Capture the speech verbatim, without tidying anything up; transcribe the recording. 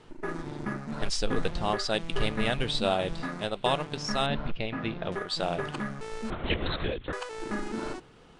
And so the top side became the underside, and the bottom side became the outer side. It was good.